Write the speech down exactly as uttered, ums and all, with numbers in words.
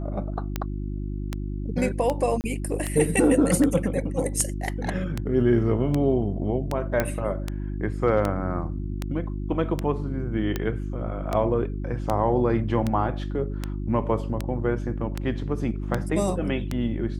Me poupa o mico. Deixa pra depois. Beleza, vamos, vamos marcar essa, essa, como é, que- como é que eu posso dizer, essa aula, essa aula idiomática numa próxima conversa, então, porque, tipo assim, faz tempo Vamos. também que eu